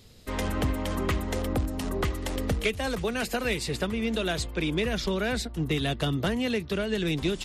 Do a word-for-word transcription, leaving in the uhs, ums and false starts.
¿Qué tal? Buenas tardes. Se están viviendo las primeras horas de la campaña electoral del veintiocho.